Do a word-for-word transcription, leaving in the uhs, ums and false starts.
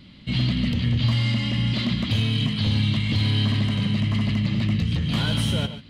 That's uh